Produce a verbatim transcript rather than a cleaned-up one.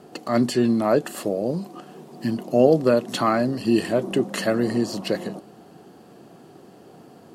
until nightfall, and all that time he had to carry his jacket.